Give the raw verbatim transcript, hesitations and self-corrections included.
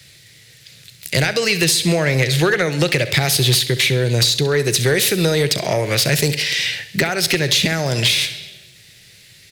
And I believe this morning, as we're going to look at a passage of scripture and a story that's very familiar to all of us, I think God is going to challenge